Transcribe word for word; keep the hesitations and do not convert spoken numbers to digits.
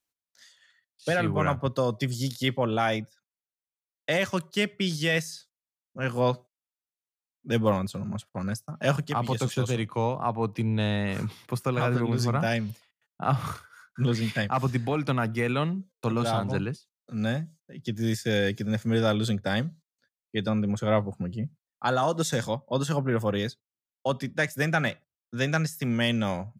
Πέρα λοιπόν από το τι βγήκε και είπε ο Light, έχω και πηγές, εγώ δεν μπορώ να τις ονομάσω προνέστα, έχω και από το εξωτερικό, τόσο. Από την, ε, πώς το λέγατε την φορά, Losing Time. Από την πόλη των Αγγέλων, το Los Angeles. Ναι, και, τις, και την εφημερίδα Losing Time και τον δημοσιογράφο που έχουμε εκεί. Αλλά όντως έχω, όντως έχω πληροφορίες ότι εντάξει, δεν ήταν, δεν ήταν στημένο